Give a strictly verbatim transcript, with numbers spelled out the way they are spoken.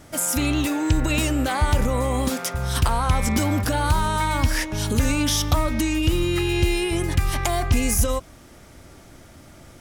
Свій любий народ, а в думках лиш один епізод.